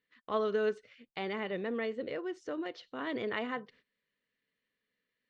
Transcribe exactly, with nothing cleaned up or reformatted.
all of those, and I had to memorize them. It was so much fun, and I had